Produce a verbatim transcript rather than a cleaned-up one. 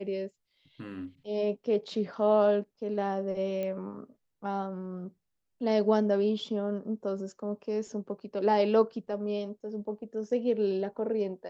series, mm. eh, que She-Hulk, que la de um, la de WandaVision, entonces como que es un poquito, la de Loki también, entonces un poquito seguir la corriente